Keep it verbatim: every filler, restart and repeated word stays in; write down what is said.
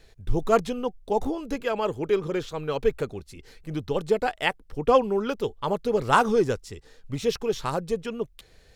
ঢোকার জন্য কখন থেকে আমার হোটেল ঘরের সামনে অপেক্ষা করছি, কিন্তু দরজাটা এক ফোঁটাও নড়লে তো! আমার তো এবার রাগ হয়ে যাচ্ছে, বিশেষ করে সাহায্যের জন্য।